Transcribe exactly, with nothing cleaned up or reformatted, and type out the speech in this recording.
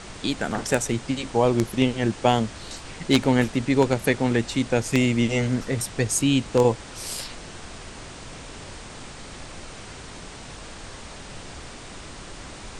no sé, aceitico o algo y fríen el pan. Y con el típico café con lechita así, bien espesito.